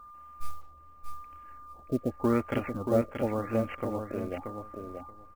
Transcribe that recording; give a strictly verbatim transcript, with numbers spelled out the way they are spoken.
Что такое красота женского пола?